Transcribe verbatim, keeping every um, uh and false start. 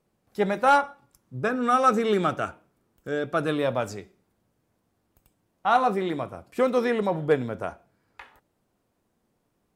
Και μετά μπαίνουν άλλα διλήμματα, ε, Παντελή Αμπατζή. Άλλα διλήμματα. Ποιο είναι το δίλημμα που μπαίνει μετά?